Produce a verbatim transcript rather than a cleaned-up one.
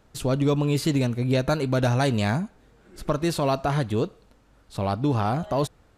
Siswa juga mengisi dengan kegiatan ibadah lainnya seperti sholat tahajud, sholat duha, atau